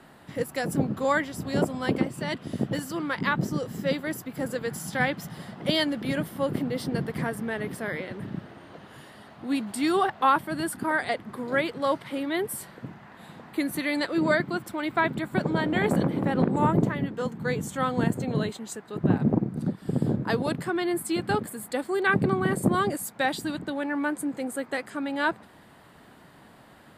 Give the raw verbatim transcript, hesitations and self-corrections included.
It's got some gorgeous wheels, and like I said, this is one of my absolute favorites because of its stripes and the beautiful condition that the cosmetics are in. We do offer this car at great low payments, considering that we work with twenty-five different lenders and have had a long time to build great, strong, lasting relationships with them. I would come in and see it though, because it's definitely not going to last long, especially with the winter months and things like that coming up.